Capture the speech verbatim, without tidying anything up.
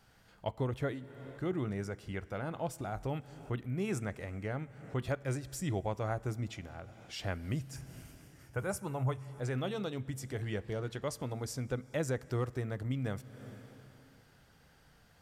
Akkor, hogyha így körülnézek hirtelen, azt látom, hogy néznek engem, hogy hát ez egy pszichopata, hát ez mit csinál? Semmit. Tehát ezt mondom, hogy ez egy nagyon-nagyon picike hülye példa, csak azt mondom, hogy szerintem ezek történnek minden